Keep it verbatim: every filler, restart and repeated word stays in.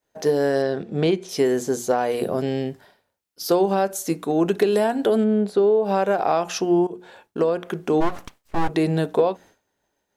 de Mädchen se sei. Und so hat's die Gode gelernt und so hat er auch schon Leute gedopt, wo denen gar